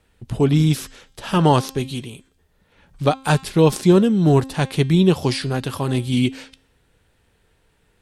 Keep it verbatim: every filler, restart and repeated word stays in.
پلیس تماس بگیریم و اطرافیان مرتکبین خشونت خانگی